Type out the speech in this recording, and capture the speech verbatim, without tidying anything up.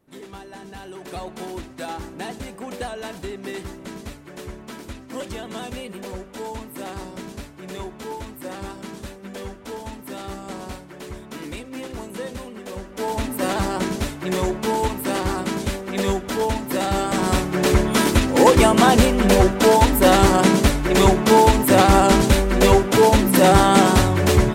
Mala naluka ukuta najikuta la ndeme. Oh jamani nimeuponza, nimeuponza, nimeuponza. Mimi mwenzenu nimeuponza, nimeuponza, nimeuponza. Oh jamani nimeuponza, nimeuponza, nimeuponza.